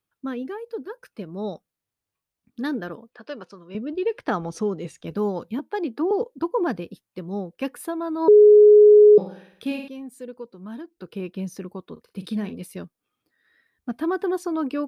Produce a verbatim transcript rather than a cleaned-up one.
ま、意外となくても、なんだろう、例えばそのウェブディレクターもそうですけど、やっぱりどうどこまで行ってもお客様の経験すること、まるっと経験することってできないんですよ。ま、たまたまその業